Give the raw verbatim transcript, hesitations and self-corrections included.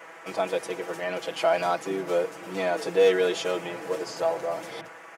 Sometimes I take it for granted, which I try not to, but, you know, today really showed me what this is all about.